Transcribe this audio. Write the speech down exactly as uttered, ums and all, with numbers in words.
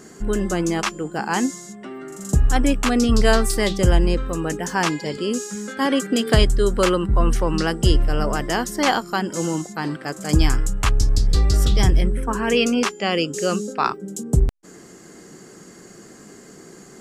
pun banyak dugaan adik meninggal saya jalani pembedahan. Jadi tarik nikah itu belum confirm lagi, kalau ada saya akan umumkan katanya. Sekian info hari ini dari Gempak.